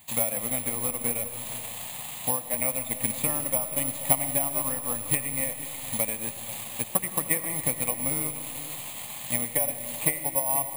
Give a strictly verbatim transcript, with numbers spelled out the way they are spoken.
about it. We're going to do a little bit of work. I know there's a concern about things coming down the river and hitting it, but it is, it's pretty forgiving because it'll move, and we've got it cabled off.